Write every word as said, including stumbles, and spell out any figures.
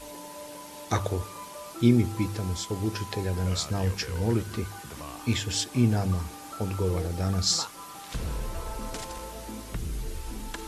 Ako i mi pitamo svog učitelja da nas nauči moliti, Isus i nama odgovara danas: